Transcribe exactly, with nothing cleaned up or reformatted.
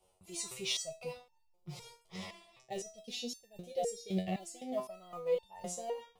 wie so Fischsäcke. Also die Geschichte war die, dass ich in Asien auf einer Weltreise